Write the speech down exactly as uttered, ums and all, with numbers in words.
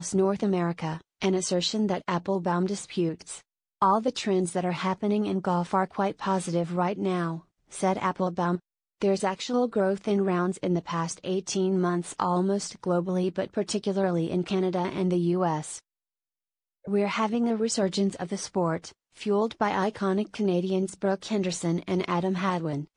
North America, an assertion that Applebaum disputes. All the trends that are happening in golf are quite positive right now, said Applebaum. There's actual growth in rounds in the past eighteen months almost globally, but particularly in Canada and the U S. We're having a resurgence of the sport, fueled by iconic Canadians Brooke Henderson and Adam Hadwin,